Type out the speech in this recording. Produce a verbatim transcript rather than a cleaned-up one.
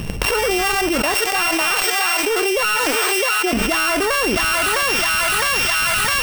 ช่วงนี้มันหยุดราชการนะดูหรือยังหยุดยาวด้วยยาวด้วยยาวด้วยยาวด้วย